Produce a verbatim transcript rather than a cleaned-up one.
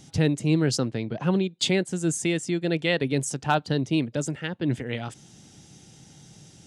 ten team or something, but how many chances is C S U going to get against a top ten team? It doesn't happen very often.